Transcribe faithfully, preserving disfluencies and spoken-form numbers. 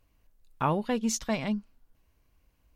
afregistrering